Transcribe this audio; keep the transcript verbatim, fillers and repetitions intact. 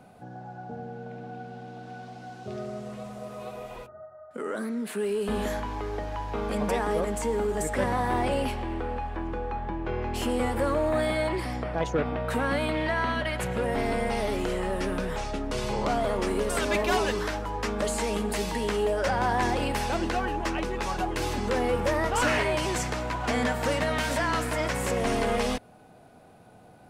Run free and dive into the sky. Hear the wind crying out its prayer. Why are we so ashamed to be alive? Break the chains and our freedom's ours to take.